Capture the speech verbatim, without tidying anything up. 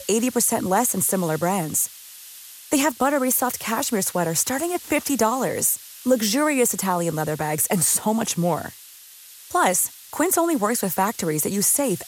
eighty percent less than similar brands. They have buttery soft cashmere sweaters starting at fifty dollars, luxurious Italian leather bags, and so much more. Plus, Quince only works with factories that use safe,